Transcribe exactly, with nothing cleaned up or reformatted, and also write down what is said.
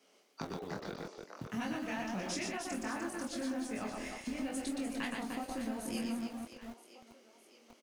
Hallo Bertolt, schön, dass du da bist und schön, dass wir auch hier das Studio jetzt einfach fortführen, was eben